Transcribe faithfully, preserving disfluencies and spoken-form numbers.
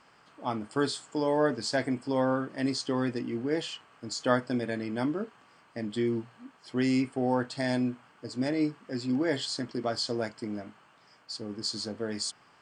on the first floor, the second floor, any story that you wish, and start them at any number, and do three, four, ten, as many as you wish simply by selecting them. So this is a very